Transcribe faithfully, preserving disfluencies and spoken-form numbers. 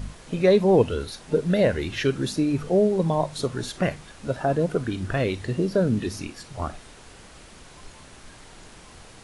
He gave orders that Mary should receive all the marks of respect that had ever been paid to his own deceased wife.